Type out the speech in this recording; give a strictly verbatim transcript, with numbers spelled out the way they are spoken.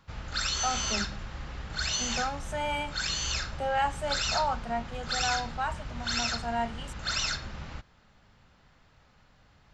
Ok, entonces te voy a hacer otra que yo te la hago fácil, como es una cosa larguísima.